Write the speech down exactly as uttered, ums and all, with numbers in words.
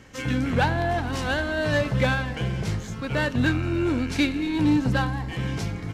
The right guy with that look in his eye.